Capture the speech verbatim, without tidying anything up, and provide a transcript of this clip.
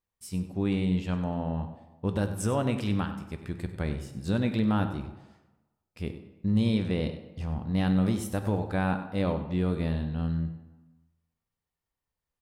in cui, diciamo, o da zone climatiche più che paesi, zone climatiche che neve, diciamo, ne hanno vista poca, è ovvio che non,